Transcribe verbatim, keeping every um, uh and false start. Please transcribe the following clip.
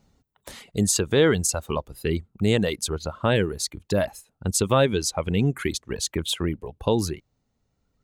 In severe encephalopathy, neonates are at a higher risk of death, and survivors have an increased risk of cerebral palsy.